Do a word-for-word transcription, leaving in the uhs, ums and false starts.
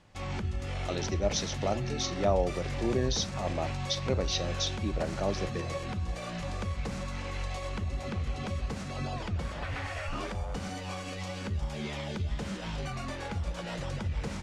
A les diverses plantes hi ha obertures amb arcs rebaixats i brancals de pedra.